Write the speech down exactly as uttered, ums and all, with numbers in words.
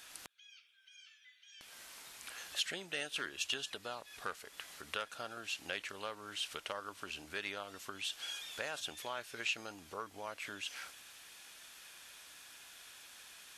Stream Dancer is just about perfect for duck hunters, nature lovers, photographers and videographers, bass and fly fishermen, bird watchers,